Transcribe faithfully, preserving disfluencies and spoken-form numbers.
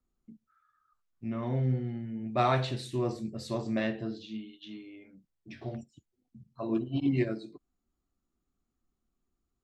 não bate as suas, as suas metas de, de, de consumo de calorias.